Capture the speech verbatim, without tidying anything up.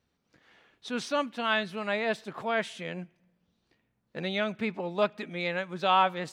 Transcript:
So sometimes when I asked a question, and the young people looked at me, and it was obvious